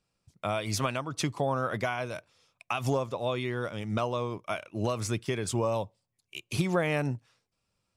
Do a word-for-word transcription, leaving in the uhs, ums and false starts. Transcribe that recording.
Uh, he's my number two corner, a guy that I've loved all year. I mean, Melo uh, loves the kid as well. He ran